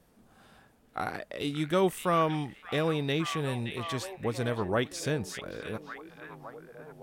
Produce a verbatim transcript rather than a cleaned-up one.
I, you go from Alien Nation, and it just wasn't ever right since. Uh,